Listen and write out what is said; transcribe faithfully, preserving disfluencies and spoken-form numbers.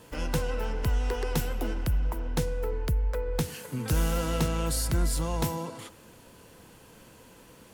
دست نزار